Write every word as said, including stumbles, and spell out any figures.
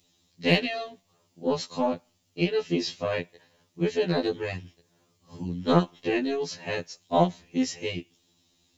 Daniel was caught in a fist fight with another man, who knocked Daniel's hat off his head.